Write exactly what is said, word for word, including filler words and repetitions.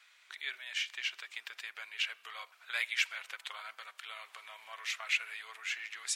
érvényesítése tekintetében, és ebből a legismertebb talán ebben a pillanatban a Marosvásárhelyi Orvosi és